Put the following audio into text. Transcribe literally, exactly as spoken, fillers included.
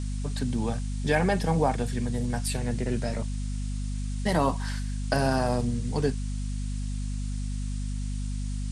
tutte e due. Generalmente non guardo film di animazione, a dire il vero. Però ehm, ho detto